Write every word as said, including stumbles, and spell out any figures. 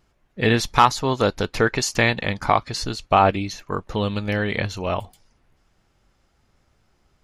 It is possible that the Turkestan and Caucasus bodies were preliminary as well.